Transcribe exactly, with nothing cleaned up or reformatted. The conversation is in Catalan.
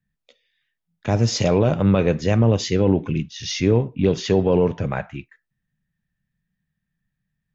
Cada cel·la emmagatzema la seva localització i el seu valor temàtic.